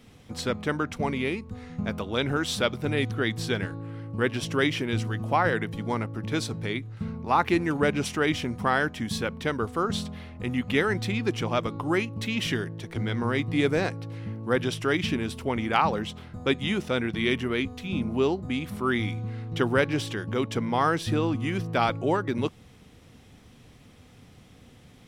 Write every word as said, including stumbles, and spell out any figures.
September twenty-eighth at the Lyndhurst seventh and eighth Grade Center. Registration is required if you want to participate. Lock in your registration prior to September first, and you guarantee that you'll have a great t-shirt to commemorate the event. Registration is twenty dollars, but youth under the age of eighteen will be free. To register, go to mars hill youth dot org and look